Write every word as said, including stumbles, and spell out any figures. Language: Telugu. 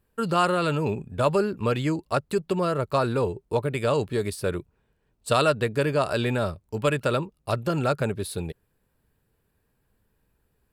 జారుదారాలను డబుల్ మరియు అత్యుత్తమ రకాల్లో ఒకటిగా ఉపయోగిస్తారు, చాలా దగ్గరగా అల్లిన ఉపరితలం అద్దంలా కనిపిస్తుంది.